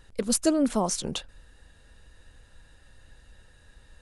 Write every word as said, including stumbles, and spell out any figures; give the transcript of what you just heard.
It was still unfastened.